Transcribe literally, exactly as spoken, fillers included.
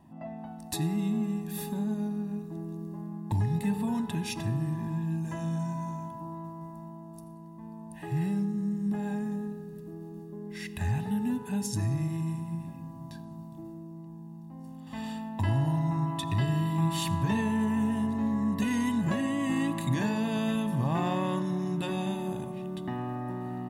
Tiefe, ungewohnte Stille, Himmel, Sternen übersät, und ich bin den Weg gewandert